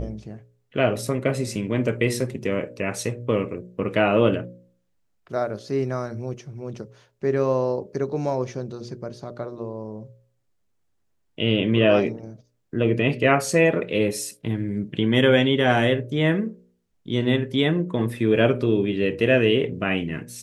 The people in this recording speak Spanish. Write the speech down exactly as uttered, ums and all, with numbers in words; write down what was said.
diferencia. Claro, son casi cincuenta pesos que te, te haces por, por cada dólar. Claro, sí, no, es mucho, es mucho. Pero, pero ¿cómo hago yo entonces para sacarlo Eh, por Mira, Binance? lo que tenés que hacer es em, primero venir a R T M y en R T M configurar tu billetera de Binance.